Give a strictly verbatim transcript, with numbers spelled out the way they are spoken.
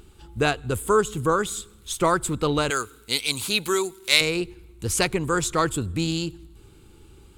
that the first verse starts with the letter, in Hebrew, A. The second verse starts with B.